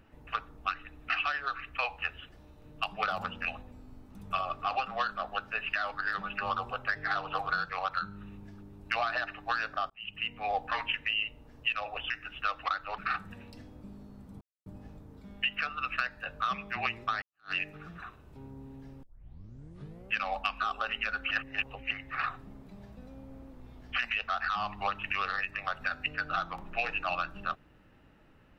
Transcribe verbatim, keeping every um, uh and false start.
put my entire focus on what I was doing. Uh, I wasn't worried about what this guy over here was doing or what that guy was over there doing, or do I have to worry about these people approaching me, you know, with stupid stuff when I go down. Because of the fact that I'm doing my time, you know, I'm not letting it appear mental feet to me about how I'm going to do it or anything like that, because I've avoided all that stuff.